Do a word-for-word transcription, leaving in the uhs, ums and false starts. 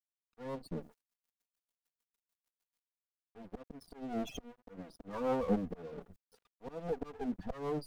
granted. A reconciliation that is null and void. One that impels